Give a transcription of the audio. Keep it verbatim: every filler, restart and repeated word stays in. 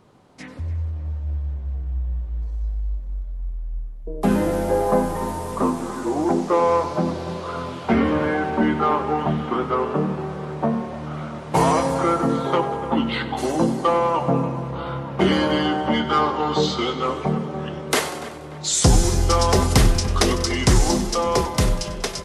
सोता